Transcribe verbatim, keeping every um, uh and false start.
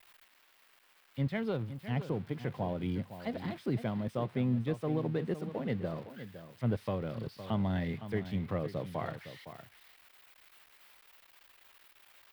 In terms of actual picture quality, I've actually found myself being just a little bit disappointed, though, from the photos on my thirteen Pro so far.